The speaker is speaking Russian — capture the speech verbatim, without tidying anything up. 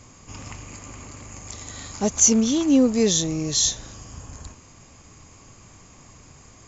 от семьи не убежишь